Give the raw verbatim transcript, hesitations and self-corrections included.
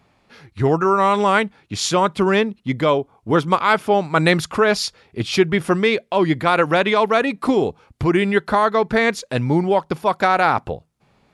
You order it online, you saunter in, you go, where's my iPhone? My name's Chris. It should be for me. Oh, you got it ready already? Cool. Put it in your cargo pants and moonwalk the fuck out of Apple.